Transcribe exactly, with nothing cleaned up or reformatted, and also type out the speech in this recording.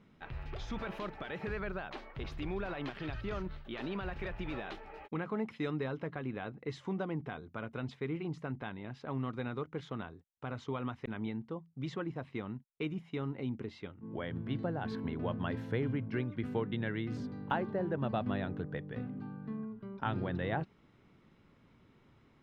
Superfort parece de verdad, estimula la imaginación y anima la creatividad. Una conexión de alta calidad es fundamental para transferir instantáneas a un ordenador personal, para su almacenamiento, visualización, edición e impresión. When people ask me what my favorite drink before dinner is, I tell them about my Uncle Pepe. And when they ask